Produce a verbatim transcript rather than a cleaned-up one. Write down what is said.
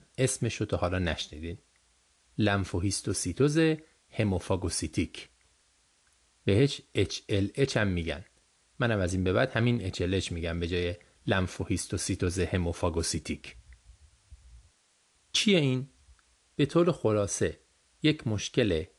اسمشو تا حالا نشنیدین. لمفوهیستوسیتوز هموفاگوسیتیک. بهش اچ ال اچ هم میگن. منم از این به بعد همین اچ ال اچ میگم به جای لمفوهیستوسیتوز هموفاگوسیتیک. چیه این؟ به طور خلاصه یک مشکل